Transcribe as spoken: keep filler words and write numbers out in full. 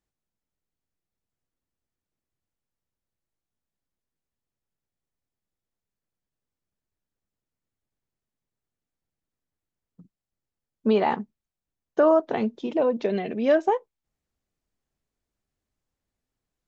Mira, todo tranquilo, yo nerviosa.